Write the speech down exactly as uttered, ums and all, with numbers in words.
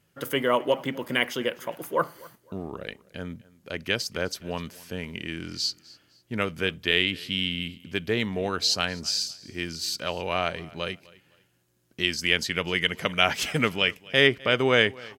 to figure out what people can actually get in trouble for. Right. And I guess that's one thing is, you know, the day he, the day Moore signs his L O I, like, is the N C double A going to come knocking of like, hey, by the way,